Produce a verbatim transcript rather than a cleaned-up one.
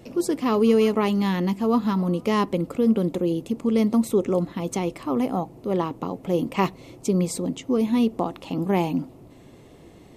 ผู้สื่อข่าว วี โอ เอ รายงานนะคะว่าฮาร์โมนิกาเป็นเครื่องดนตรีที่ผู้เล่นต้องสูดลมหายใจเข้าและออกเวลาเป่าเพลงค่ะจึงมีส่วนช่วยให้ปอดแข็งแรง